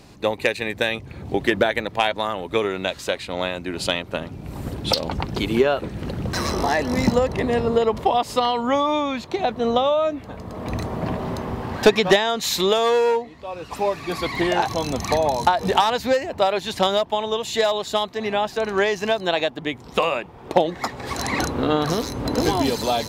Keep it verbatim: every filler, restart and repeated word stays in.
don't catch anything, we'll get back in the pipeline, we'll go to the next section of land, do the same thing. So, giddy up. Might be looking at a little poisson rouge, Captain Lloyd. Took it down slow. You thought his fork disappeared I, from the fog. I, honest with you, I thought it was just hung up on a little shell or something. You know, I started raising up, and then I got the big thud. Punk. Uh-huh. Could be a black